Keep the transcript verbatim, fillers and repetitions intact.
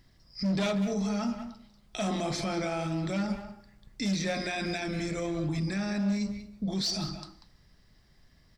ndaguha amafaranga ijana na mirongo inani gusa.